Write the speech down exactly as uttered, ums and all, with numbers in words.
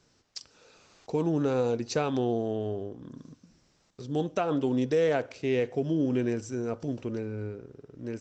con una, diciamo, smontando un'idea che è comune nel, appunto nel, nel